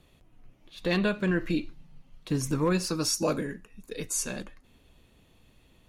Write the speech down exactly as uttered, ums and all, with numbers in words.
"Stand up and repeat: 'Tis the voice of a sluggard," it said.